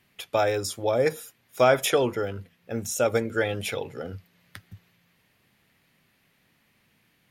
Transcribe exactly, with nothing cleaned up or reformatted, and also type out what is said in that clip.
by his wife, five children, and seven grandchildren.